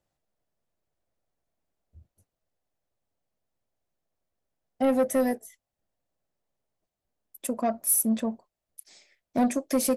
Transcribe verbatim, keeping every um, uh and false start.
Evet, evet. Çok haklısın, çok. Yani çok teşekkür